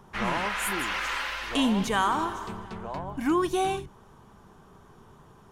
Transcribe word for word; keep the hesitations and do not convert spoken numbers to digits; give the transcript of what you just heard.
اینجا روی